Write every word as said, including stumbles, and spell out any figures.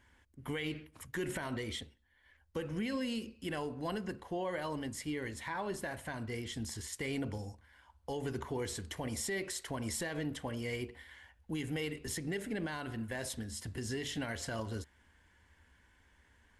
great, good foundation. But really, you know, one of the core elements here is how is that foundation sustainable over the course of twenty-six, twenty-seven, twenty-eight? We've made a significant amount of investments to position ourselves as